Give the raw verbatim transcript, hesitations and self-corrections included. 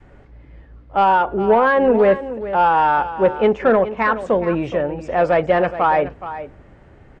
Uh, one with, uh, with internal capsule lesions as identified